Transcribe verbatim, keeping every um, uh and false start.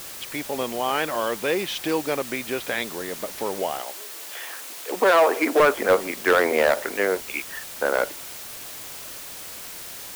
people in line, or are they still going to be just angry about for a while? Well, he was, you know, he during the afternoon, he sent out